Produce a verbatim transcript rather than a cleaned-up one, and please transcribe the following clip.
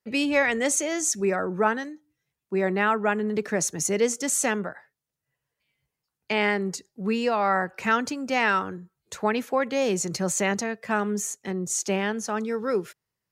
be here. And this is, we are running, we are now running into Christmas. It is December. And we are counting down twenty-four days until Santa comes and stands on your roof.